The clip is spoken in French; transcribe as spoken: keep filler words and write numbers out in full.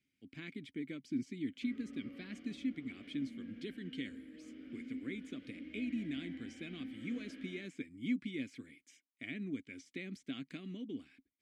Package pickups and see your cheapest and fastest shipping options from different carriers with rates up to eighty-nine percent off U S P S and U P S rates, and with the Stamps dot com mobile app.